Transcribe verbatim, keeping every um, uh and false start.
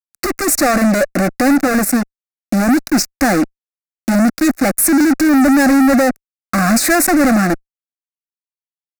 സ്റ്റോറിന്റെ return policy എനിക്കിഷ്ടായി. എനിക്ക് flexibility ഉണ്ടെന്നറിയുന്നത് ആശ്വാസകരമാണ്.